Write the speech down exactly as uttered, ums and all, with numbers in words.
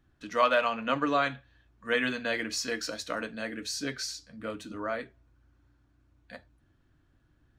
To draw that on a number line, greater than negative six, I start at negative six and go to the right.